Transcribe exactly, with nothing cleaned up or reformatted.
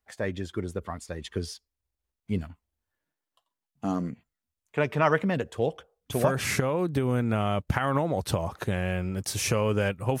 stage as good as the front stage because, you know. Um, can I can I recommend it? Talk to first watch? Show doing uh, Paranormal Talk, and it's a show that hopefully.